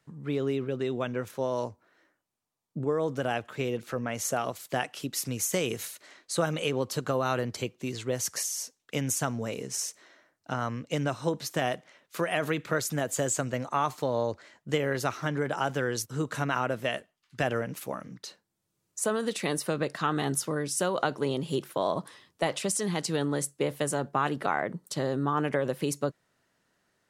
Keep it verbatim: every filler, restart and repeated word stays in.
really, really wonderful world that I've created for myself that keeps me safe. So I'm able to go out and take these risks in some ways, um, in the hopes that for every person that says something awful, there's a hundred others who come out of it better informed. Some of the transphobic comments were so ugly and hateful that Tristan had to enlist Biff as a bodyguard to monitor the Facebook.